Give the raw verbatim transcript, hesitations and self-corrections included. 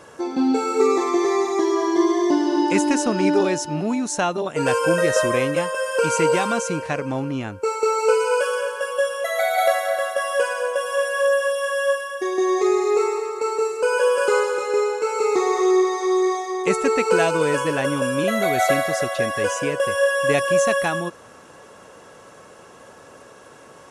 Este sonido es muy usado en la cumbia sureña y se llama sinharmonian. Este teclado es del año mil novecientos ochenta y siete, de aquí sacamos